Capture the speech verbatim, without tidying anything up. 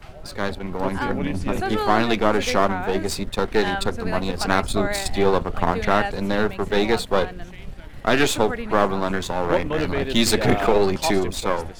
This guy's been going um, through. He, he finally got a shot in Vegas. He took it. He um, took so the money. Like it's an absolute steal of a contract in there for Vegas, but I just hope Robin Lehner's all right, man. Like, he's a good goalie too, so